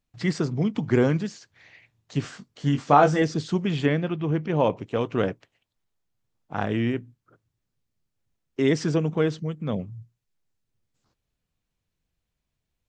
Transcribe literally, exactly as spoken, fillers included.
artistas muito grandes que, que fazem esse subgênero do hip hop, que é o trap. Aí, esses eu não conheço muito, não.